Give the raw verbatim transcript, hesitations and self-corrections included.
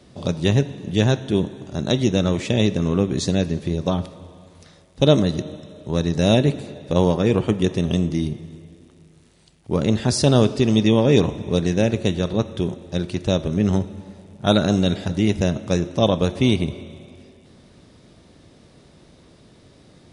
قد جهد جهدت أن أجد له شاهدا ولو بإسناد فيه ضعف فلم أجد، ولذلك فهو غير حجة عندي، وإن حسنه الترمذي وغيره، ولذلك جردت الكتاب منه على أن الحديث قد اضطرب فيه